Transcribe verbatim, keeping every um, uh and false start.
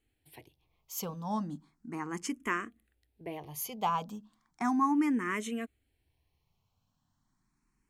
Seu nome, Bela Città, Bela Cidade, é uma homenagem a